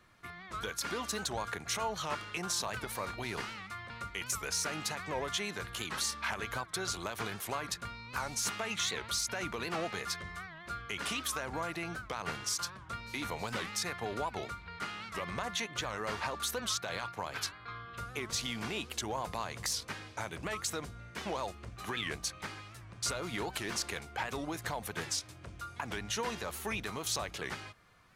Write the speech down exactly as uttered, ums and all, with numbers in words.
that's built into our control hub inside the front wheel. It's the same technology that keeps helicopters level in flight and spaceships stable in orbit. It keeps their riding balanced, even when they tip or wobble. The Magic Gyro helps them stay upright. It's unique to our bikes, and it makes them, well, brilliant. So your kids can pedal with confidence and enjoy the freedom of cycling.